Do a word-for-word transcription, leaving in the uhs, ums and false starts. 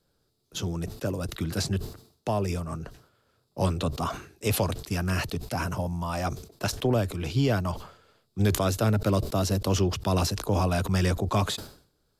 suunnittelu. Että kyllä tässä nyt paljon on, on tota efforttia nähty tähän hommaan ja tästä tulee kyllä hieno. Nyt vaan sitä aina pelottaa se, että osuuks palaset kohdalle ja kun meillä joku kaksi